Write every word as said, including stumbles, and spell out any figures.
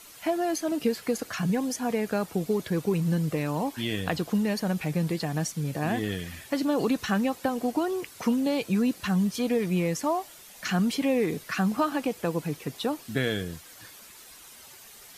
해외에서는 계속해서 감염 사례가 보고되고 있는데요. 예. 아직 국내에서는 발견되지 않았습니다. 예. 하지만 우리 방역당국은 국내 유입 방지를 위해서 감시를 강화하겠다고 밝혔죠. 네.